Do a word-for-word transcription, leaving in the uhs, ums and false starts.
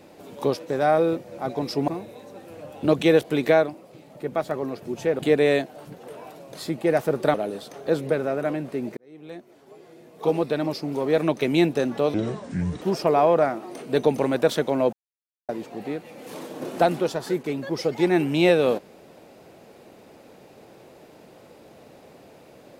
Cospedal ha consumado, no quiere explicar qué pasa con los pucheros, quiere, sí quiere hacer trampas. Es verdaderamente increíble cómo tenemos un gobierno que miente en todo, incluso a la hora de comprometerse con la oposición a discutir. Tanto es así que incluso tienen miedo